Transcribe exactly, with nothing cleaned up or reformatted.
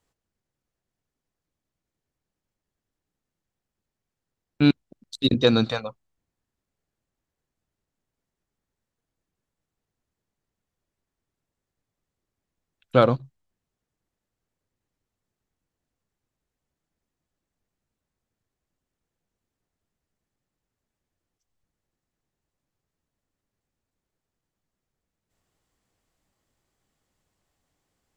Mm, sí, entiendo, entiendo. Claro.